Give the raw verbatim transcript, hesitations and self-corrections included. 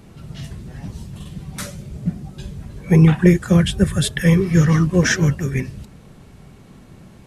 When you play cards the first time, you're almost sure to win.